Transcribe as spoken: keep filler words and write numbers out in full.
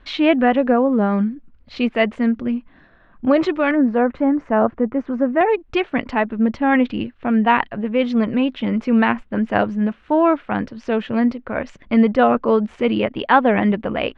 She had better go alone, she said simply. Winterbourne observed to himself that this was a very different type of maternity from that of the vigilant matrons who massed themselves in the forefront of social intercourse in the dark old city at the other end of the lake.